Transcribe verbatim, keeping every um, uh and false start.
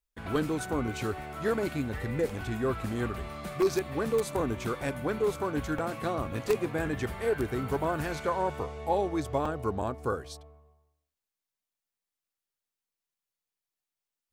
Windows Furniture, you're making a commitment to your community. Visit Windows Furniture at windows furniture dot com and take advantage of everything Vermont has to offer. Always buy Vermont first.